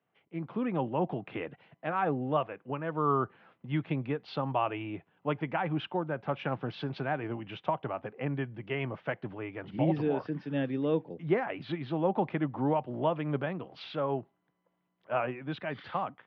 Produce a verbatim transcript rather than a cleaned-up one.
including a local kid. And I love it whenever you can get somebody like the guy who scored that touchdown for Cincinnati that we just talked about that ended the game effectively against he's Baltimore. He's a Cincinnati local. Yeah, he's, he's a local kid who grew up loving the Bengals. So uh, this guy, Tuck,